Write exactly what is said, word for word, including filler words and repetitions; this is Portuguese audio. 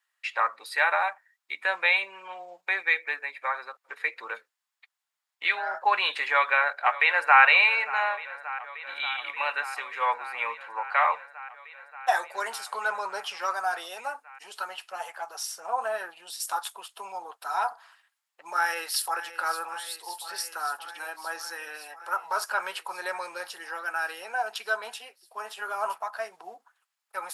Estado do Ceará e também no P V, Presidente Vargas da Prefeitura. E o Corinthians joga apenas na Arena e manda seus jogos em outro local? É, o Corinthians, quando é mandante, joga na Arena, justamente para arrecadação, né? Os estádios costumam lotar, mas fora de casa nos outros estádios, né? Mas é, pra, basicamente, quando ele é mandante, ele joga na Arena. Antigamente, o Corinthians jogava no Pacaembu, que é um